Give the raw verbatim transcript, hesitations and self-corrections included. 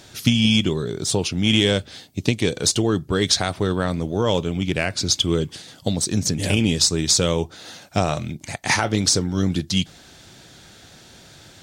feed or social media. You think a, a story breaks halfway around the world and we get access to it almost instantaneously. Yeah. So um, having some room to de